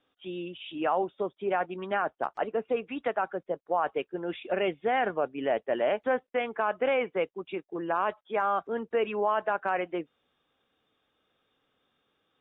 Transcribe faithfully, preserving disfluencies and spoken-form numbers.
și au sosirea dimineața. Adică să evite, dacă se poate, când își rezervă biletele, să se încadreze cu circulația în perioada care de